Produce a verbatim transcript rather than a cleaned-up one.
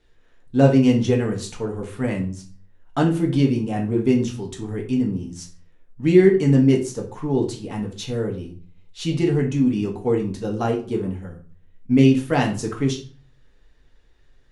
Loving and generous toward her friends, unforgiving and revengeful to her enemies, reared in the midst of cruelty and of charity, she did her duty according to the light given her, made France a Christian